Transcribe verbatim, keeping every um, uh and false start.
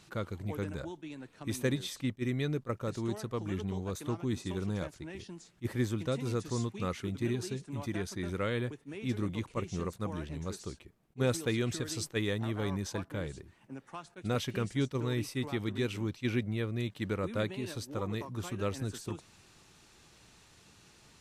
как никогда. Исторические перемены прокатываются по Ближнему Востоку и Северной Африке. Их результаты затронут наши интересы, интересы Израиля и других партнеров на Ближнем Востоке. Мы остаемся в состоянии войны с Аль-Каидой. Наши компьютерные сети выдерживают ежедневные кибератаки со стороны государственных структур.